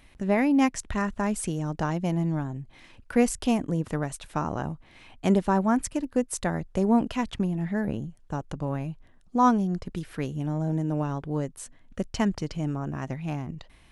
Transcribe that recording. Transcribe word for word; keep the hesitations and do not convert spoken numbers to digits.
The very next path I see, I'll dive in and run. Chris can't leave the rest to follow, and if I once get a good start, they won't catch me in a hurry, thought the boy, longing to be free and alone in the wild woods that tempted him on either hand.